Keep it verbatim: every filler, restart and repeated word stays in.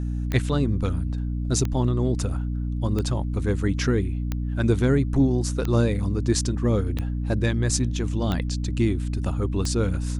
A flame burned, as upon an altar, on the top of every tree, and the very pools that lay on the distant road had their message of light to give to the hopeless earth.